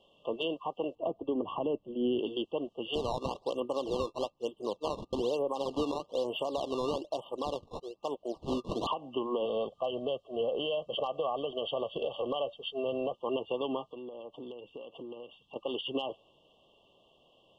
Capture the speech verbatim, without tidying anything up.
تمام حتى نتاكدوا من الحالات اللي اللي تم تسجيلها ونعرفوا ان البرنامج هذا انطلق في ألفين واثناعش، ولهذا معناها اليوم ان شاء الله انه اخر مارس نطلقوا في نحدوا القائمات النهائيه باش نعدوها على اللجنه ان شاء الله في اخر مارس باش ننفذوا الناس هذوما في في السكن الاجتماعي.